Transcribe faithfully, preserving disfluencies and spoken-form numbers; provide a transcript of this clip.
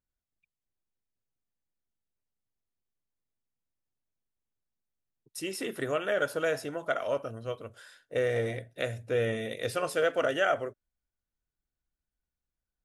Sí, sí, frijol negro, eso le decimos caraotas nosotros. Eh, este, eso no se ve por allá.